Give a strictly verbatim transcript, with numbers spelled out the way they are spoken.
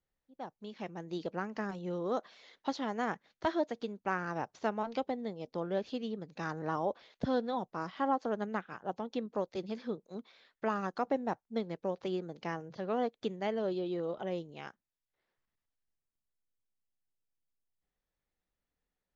ที่แบบมีไขมันดีกับร่างกายเยอะเพราะฉะนั้นอ่ะถ้าเธอจะกินปลาแบบแซลมอนก็เป็นหนึ่งในตัวเลือกที่ดีเหมือนกันแล้วเธอนึกออกปะถ้าเราจะลดน้ำหนักอ่ะเราต้องกินโปรตีนให้ถึงปลาก็เป็นแบบหนึ่งในโปรตีนเหมือนกันเธอก็เลยกินได้เลยเยอะๆอะไรอย่างเงี้ย